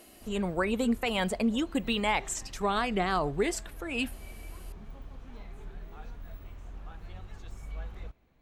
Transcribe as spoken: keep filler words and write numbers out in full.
In raving fans, and you could be next. Try now, risk-free.